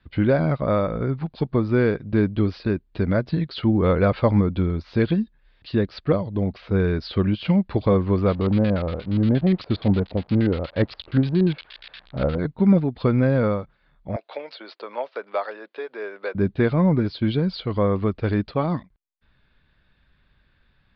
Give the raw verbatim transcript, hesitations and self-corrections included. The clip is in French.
populaire, euh, vous proposez des dossiers thématiques sous euh, la forme de séries qui explorent donc ces solutions pour euh, vos abonnés euh, numériques. Ce sont des contenus euh, exclusifs. Euh, comment vous prenez euh, en compte justement cette variété des, bah, des terrains, des sujets sur euh, vos territoires?